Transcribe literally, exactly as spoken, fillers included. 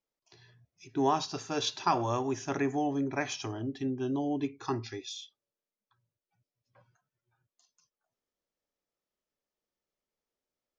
It was the first tower with a revolving restaurant in the Nordic countries.